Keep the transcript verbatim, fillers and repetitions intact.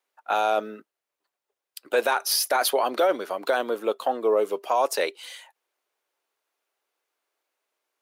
Um, but that's that's what I'm going with. I'm going with Lokonga over Partey.